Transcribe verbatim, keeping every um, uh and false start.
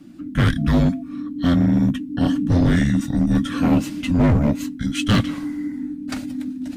get it done, and I believe I would have tomorrow off instead.